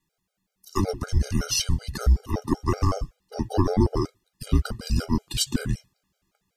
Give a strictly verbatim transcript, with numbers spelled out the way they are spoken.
Una primera s'ubica en la propera, amb color verd, i el capellà baptisteri.